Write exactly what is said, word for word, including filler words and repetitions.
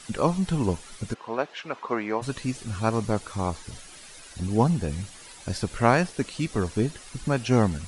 and often to look at the collection of curiosities in Heidelberg Castle, and one day I surprised the keeper of it with my German,